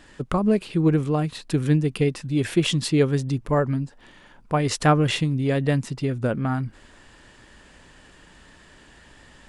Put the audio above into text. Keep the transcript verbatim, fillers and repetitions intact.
The public, he would have liked to vindicate the efficiency of his department by establishing the identity of that man.